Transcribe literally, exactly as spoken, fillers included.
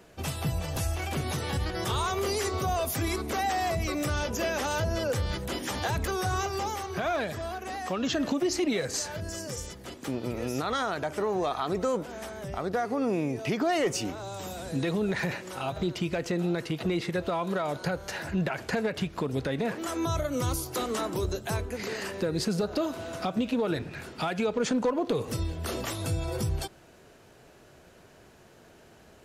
আমি তো ফ্রিতেই নাজেহাল একলা হ্যাঁ কন্ডিশন খুবই সিরিয়াস। না না ডাক্তারবাবু আমি তো আমি তো এখন ঠিক হয়ে গেছি। দেখুন আপনি ঠিক আছেন না ঠিক নেই সেটা তো আমরা অর্থাৎ ডাক্তাররা ঠিক করবো তাই না? তা মিসেস দত্ত আপনি কি বলেন আজই অপারেশন করবো তো?